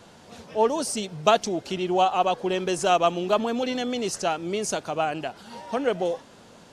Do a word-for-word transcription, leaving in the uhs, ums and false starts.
oluusi batuukirirwa abakulembeze abamu nga mwe muli ne Minisita Minsa Kabanda. Honorable